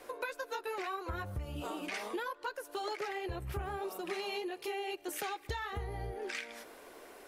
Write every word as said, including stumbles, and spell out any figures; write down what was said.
Birds that flock around my feet. Uh-huh. No pockets full of grain of crumbs, the winter cake, the soft